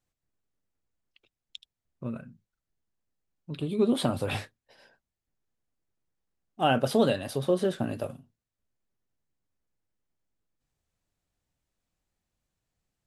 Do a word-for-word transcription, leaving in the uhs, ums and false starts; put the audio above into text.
そうだね。結局どうしたのそれ。あ、やっぱそうだよね。そう、そうするしかない、多分。